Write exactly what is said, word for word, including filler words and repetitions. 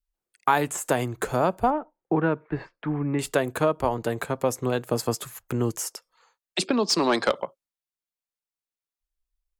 Als dein Körper oder bist du nicht dein Körper und dein Körper ist nur etwas, was du f benutzt? Ich benutze nur meinen Körper.